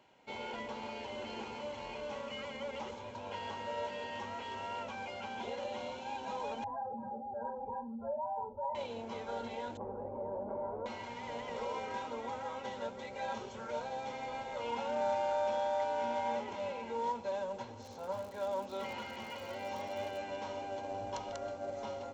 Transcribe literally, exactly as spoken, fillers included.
Going down, the sun comes up.